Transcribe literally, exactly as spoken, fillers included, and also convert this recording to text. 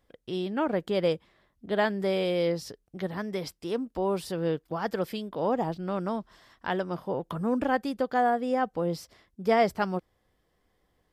y no requiere grandes grandes tiempos, cuatro o cinco horas, no, no. A lo mejor con un ratito cada día, pues ya estamos.